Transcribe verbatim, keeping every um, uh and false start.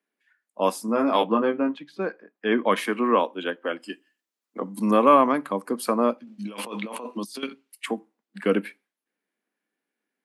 Aslında hani ablan evden çıksa ev aşırı rahatlayacak belki. Ya bunlara rağmen kalkıp sana laf, laf atması çok garip.